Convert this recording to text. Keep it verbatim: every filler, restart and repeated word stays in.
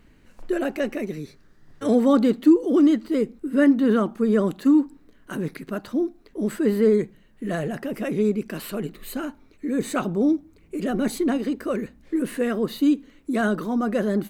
de la quincaillerie. On vendait tout, on était vingt-deux employés en tout, avec les patrons. On faisait la, la quincaillerie, les cassoles et tout ça, le charbon et la machine agricole. Le fer aussi, il y a un grand magasin